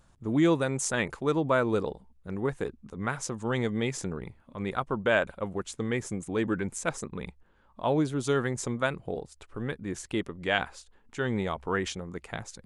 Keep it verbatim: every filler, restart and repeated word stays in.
The wheel then sank little by little, and with it the massive ring of masonry, on the upper bed of which the masons labored incessantly, always reserving some vent holes to permit the escape of gas during the operation of the casting.